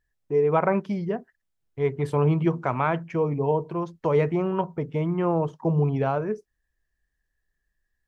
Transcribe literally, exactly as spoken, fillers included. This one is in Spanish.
de Barranquilla, eh, que son los indios Camacho y los otros, todavía tienen unos pequeños comunidades